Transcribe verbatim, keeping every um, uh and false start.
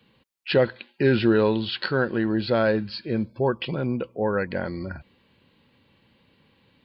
Chuck Israels currently resides in Portland, Oregon.